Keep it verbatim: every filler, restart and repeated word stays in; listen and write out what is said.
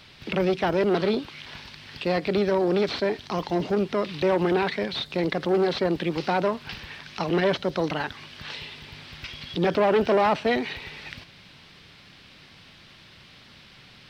radicada en Madrid, que ha querido unirse al conjunto de homenajes que en Cataluña se han tributado al maestro Toldrá. Y naturalmente lo hace